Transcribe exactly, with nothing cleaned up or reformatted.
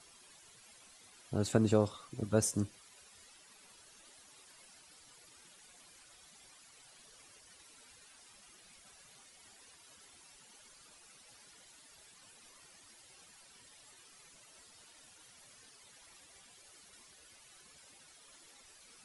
Das fände ich auch am besten.